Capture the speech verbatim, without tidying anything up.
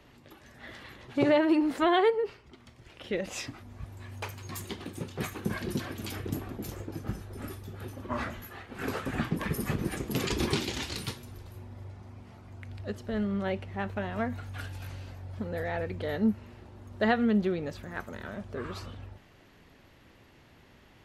You having fun? Good. It's been like half an hour and they're at it again. They haven't been doing this for half an hour. They're just